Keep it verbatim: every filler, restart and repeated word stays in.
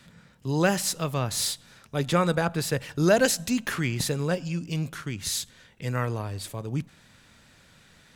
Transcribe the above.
Less of us. Like John the Baptist said, let us decrease and let you increase in our lives, Father. We